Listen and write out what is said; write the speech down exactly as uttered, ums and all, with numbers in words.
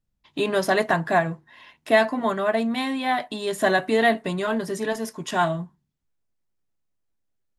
y no sale tan caro. Queda como una hora y media y está la Piedra del Peñol, no sé si lo has escuchado.